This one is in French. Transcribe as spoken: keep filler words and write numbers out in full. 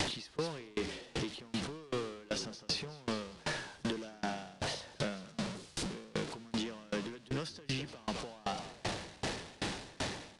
multisport et, et qui ont un peu euh, la sensation euh, de la euh, euh, comment dire de, de nostalgie par rapport à